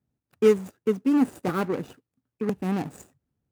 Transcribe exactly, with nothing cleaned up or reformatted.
is is being established within us.